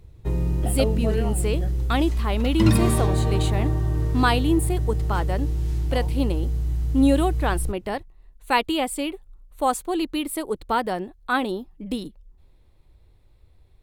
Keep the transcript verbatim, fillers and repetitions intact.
जे प्युरिनचे आणि थायमिडीनचे संश्लेषण, मायलिनचे उत्पादन, प्रथिने, न्यूरोट्रान्समीटर, फॅटी ॲसिड, फॉस्फोलिपिडचे उत्पादन आणि डी.